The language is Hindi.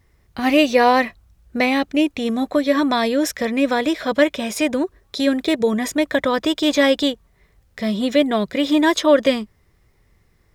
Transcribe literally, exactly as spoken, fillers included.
अरे यार! मैं अपनी टीमों को यह मायूस करने वाली खबर कैसे दूँ कि उनके बोनस में कटौती की जाएगी? कहीं वे नौकरी ही न छोड़ दें।